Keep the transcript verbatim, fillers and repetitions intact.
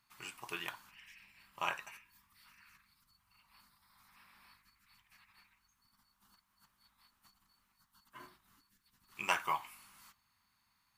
Juste pour te dire. Ouais. D'accord.